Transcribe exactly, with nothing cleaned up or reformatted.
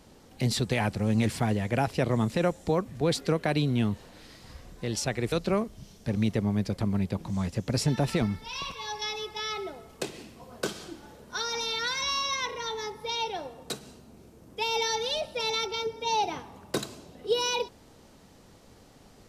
en su teatro, en el Falla. Gracias, romanceros, por vuestro cariño. El sacrificio otro permite momentos tan bonitos como este. Presentación.